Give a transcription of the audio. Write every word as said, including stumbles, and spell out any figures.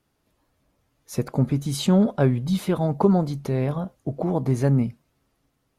Cette compétition a eu différents commanditaires au cours des années.